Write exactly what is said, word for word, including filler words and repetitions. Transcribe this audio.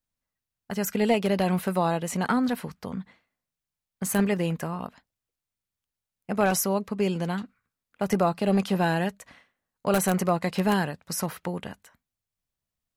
Att jag skulle lägga det där hon förvarade sina andra foton. Men sen blev det inte av. Jag bara såg på bilderna, la tillbaka dem i kuvertet och la sen tillbaka kuvertet på soffbordet.